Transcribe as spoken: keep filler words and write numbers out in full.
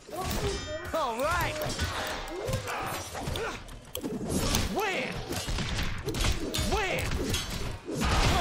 All right. Win. Win.